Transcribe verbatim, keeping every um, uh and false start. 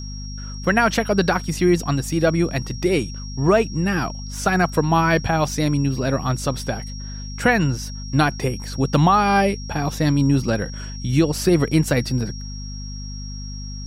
For now, check out the docuseries on the C W, and today, right now, sign up for My Pal Sammy newsletter on Substack. Trends, not takes. With the My Pal Sammy newsletter, you'll savor insights into the